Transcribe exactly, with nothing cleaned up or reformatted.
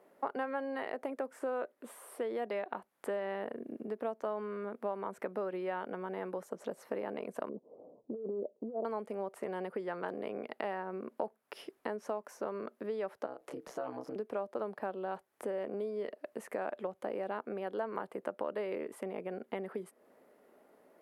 Ja, nej, men jag tänkte också säga det att eh, du pratar om vad man ska börja när man är en bostadsrättsförening som vill göra någonting åt sin energianvändning. Eh, och en sak som vi ofta tipsar om och som du pratade om, Kalle, att eh, ni ska låta era medlemmar titta på, det är sin egen energi.